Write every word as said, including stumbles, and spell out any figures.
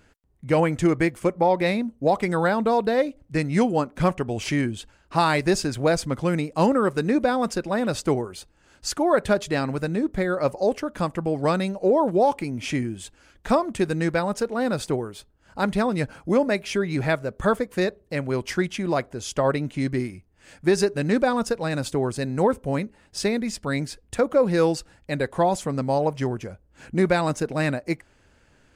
Going to a big football game? Walking around all day? Then you'll want comfortable shoes. Hi, this is Wes McClooney, owner of the New Balance Atlanta stores. Score a touchdown with a new pair of ultra-comfortable running or walking shoes. Come to the New Balance Atlanta stores. I'm telling you, we'll make sure you have the perfect fit and we'll treat you like the starting Q B. Visit the New Balance Atlanta stores in North Point, Sandy Springs, Toco Hills, and across from the Mall of Georgia. New Balance Atlanta.